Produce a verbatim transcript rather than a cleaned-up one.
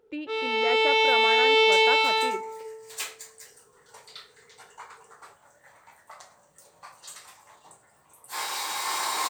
ती इल्ल्याच्या प्रमाणान स्वता खातीर